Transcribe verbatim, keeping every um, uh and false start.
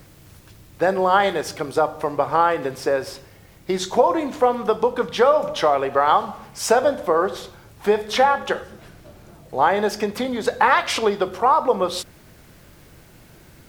Then Linus comes up from behind and says, he's quoting from the book of Job, Charlie Brown, seventh verse, fifth chapter. Linus continues, actually the problem of